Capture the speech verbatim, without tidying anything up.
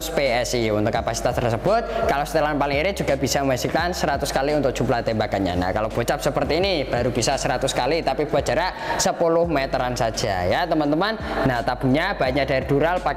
P S I. Untuk kapasitas tersebut, kalau setelan paling irit juga bisa menghasilkan seratus kali untuk jumlah tembakannya. Nah, kalau bocap seperti ini baru bisa seratus kali, tapi buat jarak sepuluh meteran saja ya teman-teman. Nah, tabungnya bahannya dari dural, pakai